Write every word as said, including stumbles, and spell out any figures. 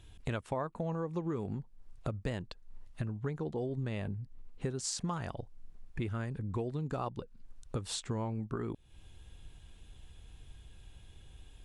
In a far corner of the room, a bent and wrinkled old man hid a smile behind a golden goblet of strong brew.